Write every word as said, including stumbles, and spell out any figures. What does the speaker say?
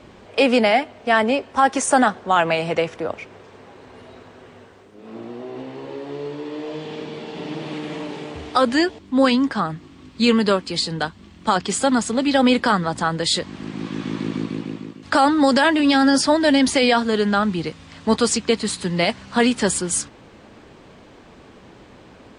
evine yani Pakistan'a varmayı hedefliyor. Adı Moin Khan, yirmi dört yaşında, Pakistan asıllı bir Amerikan vatandaşı. Khan, modern dünyanın son dönem seyyahlarından biri. Motosiklet üstünde, haritasız,